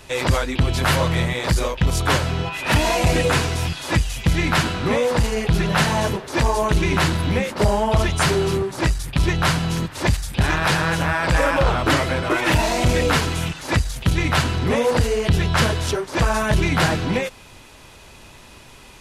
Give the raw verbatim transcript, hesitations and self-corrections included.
Everybody put your fucking hands up, let's go. Hey, go ahead and have a party if you want to. Nah, nah, nah, nah, hey, go ahead and touch your body like me.